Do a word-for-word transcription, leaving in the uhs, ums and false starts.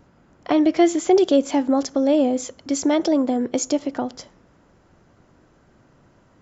And because the syndicates have multiple layers, dismantling them is difficult.